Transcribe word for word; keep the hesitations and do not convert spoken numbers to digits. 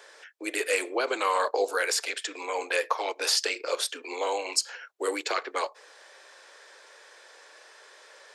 We did a webinar over at Escape Student Loan Debt called The State of Student Loans, where we talked about